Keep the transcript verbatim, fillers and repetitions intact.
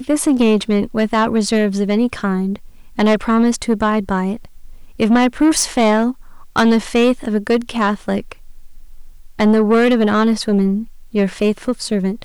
this engagement without reserves of any kind, and I promise to abide by it. If my proofs fail, on the faith of a good Catholic and the word of an honest woman, your faithful servant,